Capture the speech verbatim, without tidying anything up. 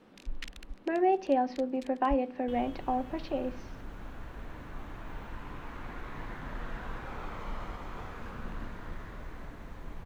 Mermaid tails will be provided for rent or purchase.